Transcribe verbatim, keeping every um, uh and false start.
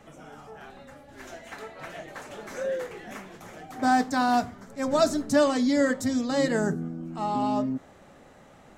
But uh, it wasn't until a year or two later, uh,